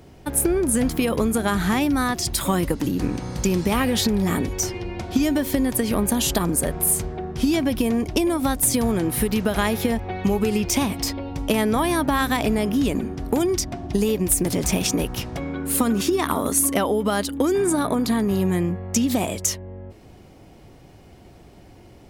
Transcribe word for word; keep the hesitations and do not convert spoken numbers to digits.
Sind wir unserer Heimat treu geblieben, dem Bergischen Land. Hier befindet sich unser Stammsitz. Hier beginnen Innovationen für die Bereiche Mobilität, erneuerbarer Energien und Lebensmitteltechnik. Von hier aus erobert unser Unternehmen die Welt.